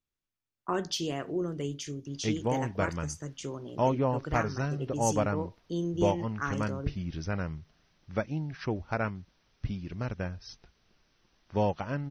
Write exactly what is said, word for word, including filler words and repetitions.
Oggi è uno dei giudici della quarta stagione del programma televisivo Indian Idol. پیرزنم و این شوهرم پیرمرد است. واقعاً